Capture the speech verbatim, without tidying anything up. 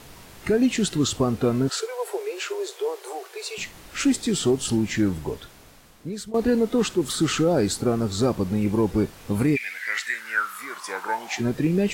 Количество спонтанных срывов уменьшилось до двух тысяч шестисот случаев в год. Несмотря на то, что в США и странах Западной Европы время нахождения в вирте ограничено тремя